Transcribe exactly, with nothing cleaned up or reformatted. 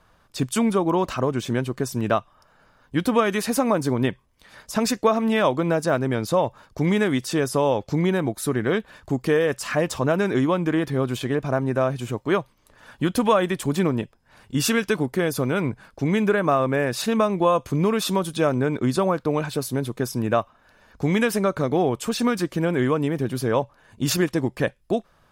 집중적으로 다뤄주시면 좋겠습니다. 유튜브 아이디 세상만지고님, 상식과 합리에 어긋나지 않으면서 국민의 위치에서 국민의 목소리를 국회에 잘 전하는 의원들이 되어주시길 바랍니다 해주셨고요. 유튜브 아이디 조진호님, 이십일 대 국회에서는 국민들의 마음에 실망과 분노를 심어주지 않는 의정활동을 하셨으면 좋겠습니다. 국민을 생각하고 초심을 지키는 의원님이 돼주세요. 이십일 대 국회 꼭